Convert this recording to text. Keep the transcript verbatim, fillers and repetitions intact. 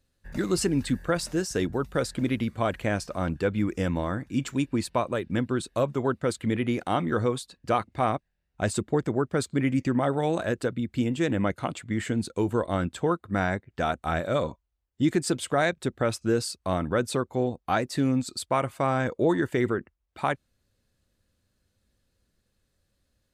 You're listening to Press This, a WordPress community podcast on W M R. Each week, we spotlight members of the WordPress community. I'm your host, Doc Pop. I support the WordPress community through my role at W P Engine and my contributions over on torque mag dot io. You can subscribe to Press This on Red Circle, iTunes, Spotify, or your favorite podcast.